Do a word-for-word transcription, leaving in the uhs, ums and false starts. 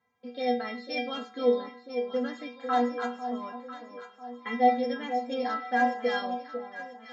Given by several schools, University College Oxford, and the University of Glasgow.